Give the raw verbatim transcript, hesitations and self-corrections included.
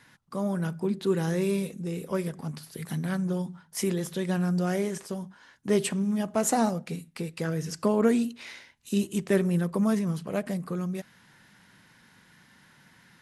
como una cultura de, de, oiga, ¿cuánto estoy ganando? Si le estoy ganando a esto. De hecho, a mí me ha pasado que, que, que a veces cobro y, y, y termino, como decimos por acá en Colombia,